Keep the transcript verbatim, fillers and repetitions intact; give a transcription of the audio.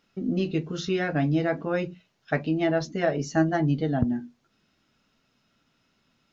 Nik ikusia gainerakoei jakinaraztea izan da nire lana.